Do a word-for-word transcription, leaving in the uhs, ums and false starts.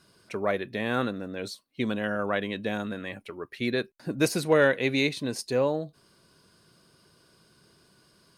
to write it down, and then there's human error writing it down, then they have to repeat it. This is where aviation is still